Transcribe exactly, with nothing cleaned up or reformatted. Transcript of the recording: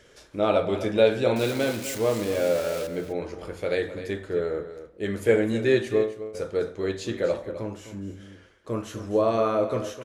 Non, la beauté de la vie en elle-même, tu vois, mais, euh, mais bon, je préférais écouter que... et me faire une idée, tu vois. Ça peut être poétique, alors que quand tu, quand tu vois, quand tu